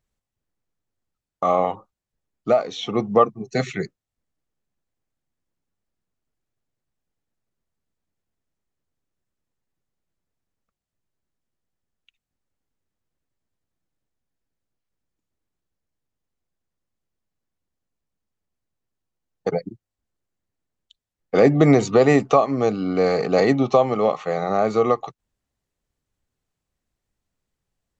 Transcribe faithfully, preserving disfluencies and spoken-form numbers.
اه، لا الشروط برضو تفرق. العيد بالنسبة لي طقم ال- العيد وطقم الوقفة. يعني أنا عايز أقول لك كنت